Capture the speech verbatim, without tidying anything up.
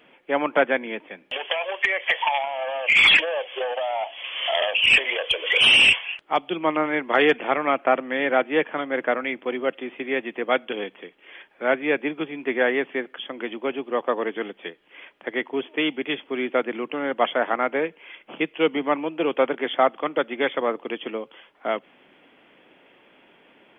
এমনটা জানিয়েছেন। মোটামুটি একটা সিরিয়া চলে গেছে। আব্দুল মান্নানের ভাইয়ের ধারণা তার মেয়ে রাজিয়া খানমের কারণেই পরিবারটি সিরিয়া যেতে বাধ্য হয়েছে। রাজিয়া দীর্ঘদিন থেকে আইএস এর সঙ্গে যোগাযোগ রক্ষা করে চলেছে। তাকে খুঁজতেই ব্রিটিশ পুলিশ তাদের লুটনের বাসায় হানা দেয়। হিথ্রো বিমানবন্দরেও তাদেরকে সাত ঘন্টা জিজ্ঞাসাবাদ করেছিল